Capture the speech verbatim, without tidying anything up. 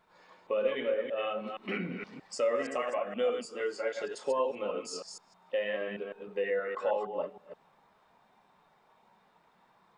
But anyway, um, so we're going to talk about nodes. There's actually twelve nodes, and they're called like